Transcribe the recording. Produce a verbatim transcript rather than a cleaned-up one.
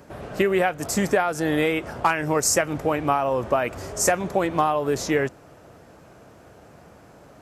Here we have the two thousand eight Iron Horse seven point model of bike. seven point model this year.